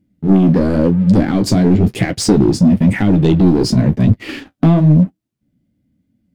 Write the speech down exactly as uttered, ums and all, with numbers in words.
read uh, The Outsiders with Cap Cities, and I think, how did they do this and everything. Um,